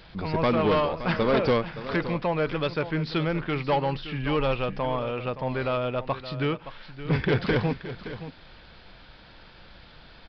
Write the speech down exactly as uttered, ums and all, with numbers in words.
Bon, comment ça va? Ça va et toi? Très content d'être là, bah, ça fait une semaine que je dors dans le studio, là j'attends, euh, j'attendais la, la partie deux, donc euh, très content.